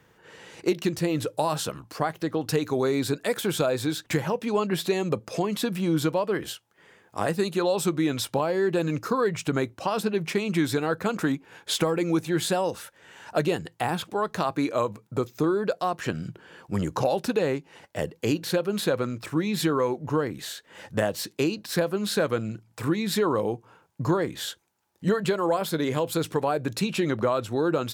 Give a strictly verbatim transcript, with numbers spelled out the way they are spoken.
It contains awesome practical takeaways and exercises to help you understand the points of views of others. I think you'll also be inspired and encouraged to make positive changes in our country, starting with yourself. Again, ask for a copy of The Third Option when you call today at eight seven seven, three zero, GRACE. That's eight seven seven, three zero, GRACE. Your generosity helps us provide the teaching of God's Word on